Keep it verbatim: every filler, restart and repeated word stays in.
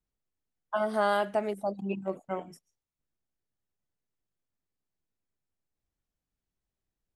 Ajá, también sale en Game of Thrones.